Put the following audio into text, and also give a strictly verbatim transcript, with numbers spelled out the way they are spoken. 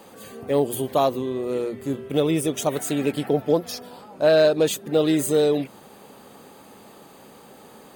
é um resultado uh, que penaliza. Eu gostava de sair daqui com pontos, uh, mas penaliza um